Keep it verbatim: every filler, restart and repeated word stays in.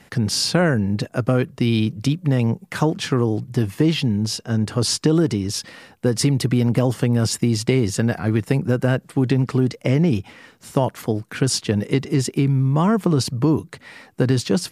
concerned about the deepening cultural divisions and hostilities that seem to be engulfing us these days. And I would think that that would include any thoughtful Christian. It is a marvelous book that is just